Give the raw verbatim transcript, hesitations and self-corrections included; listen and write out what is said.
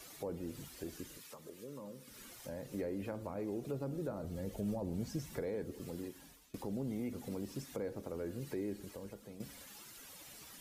pode, não sei se isso está bom ou não, né? E aí já vai outras habilidades, né? Como o aluno se escreve, como ele se comunica, como ele se expressa através de um texto, então já tem